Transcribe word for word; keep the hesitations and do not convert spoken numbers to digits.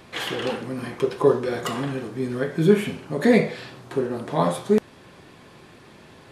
so that when I put the cord back on, it'll be in the right position. Okay, put it on pause, please.